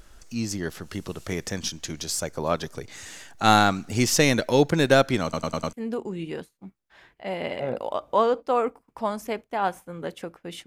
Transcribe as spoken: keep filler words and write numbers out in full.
easier for people to pay attention to just psychologically. Um, he's saying to open it up, you know. Şimdi uyuyorsun. Ee, Evet. o- outdoor konsepti aslında çok hoşuma